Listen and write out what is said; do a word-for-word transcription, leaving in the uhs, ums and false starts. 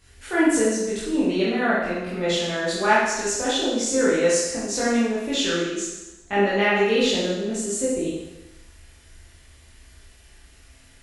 Differences between the American commissioners waxed especially serious concerning the fisheries and the navigation of the Mississippi.